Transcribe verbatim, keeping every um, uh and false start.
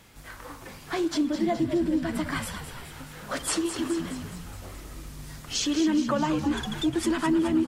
Aici, în pădurea de pildă, în fața casei. O ține de mână. Și Irina Nicolaevna e dusă la familia mea.